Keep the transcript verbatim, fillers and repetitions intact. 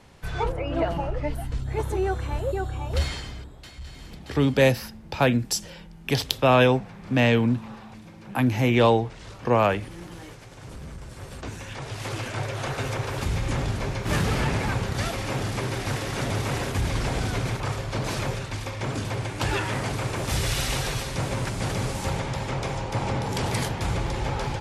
Chris, are you no. okay? Chris, Chris, are you okay? You okay? Rhywbeth paent gylfail mewn angheuol rai.